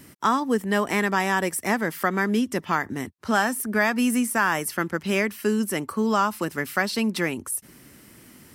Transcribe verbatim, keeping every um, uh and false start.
All with no antibiotics ever from our meat department. Plus, grab easy sides from prepared foods and cool off with refreshing drinks.